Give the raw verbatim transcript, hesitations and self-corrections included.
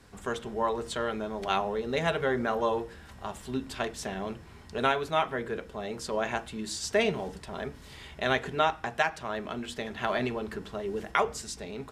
first a Wurlitzer and then a Lowry, and they had a very mellow uh, flute-type sound. And I was not very good at playing, so I had to use sustain all the time. And I could not, at that time, understand how anyone could play without sustain.